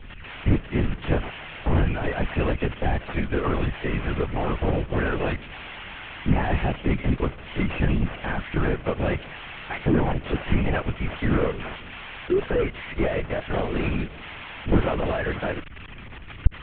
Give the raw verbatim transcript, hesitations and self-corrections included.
it, it's just fun. I, I feel like it's back to the early stages of Marvel where, like, yeah, it has big implications after it, but, like, I can really just hanging out with these heroes. So, yeah, it definitely was on the lighter side.